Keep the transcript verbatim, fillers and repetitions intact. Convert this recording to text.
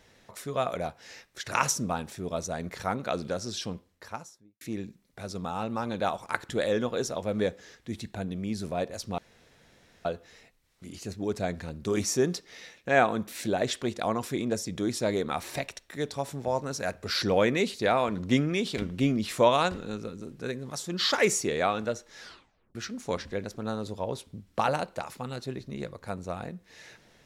Lokführer oder Straßenbahnführer seien krank. Also das ist schon krass, wie viel Personalmangel da auch aktuell noch ist, auch wenn wir durch die Pandemie soweit erstmal, wie ich das beurteilen kann, durch sind. Naja, und vielleicht spricht auch noch für ihn, dass die Durchsage im Affekt getroffen worden ist. Er hat beschleunigt, ja, und ging nicht und ging nicht voran. Also, da denkt man, was für ein Scheiß hier, ja, und das kann ich mir schon vorstellen, dass man dann so rausballert, darf man natürlich nicht, aber kann sein.